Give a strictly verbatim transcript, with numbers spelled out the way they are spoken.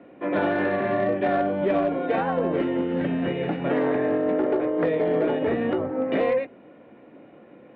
Mind up your going.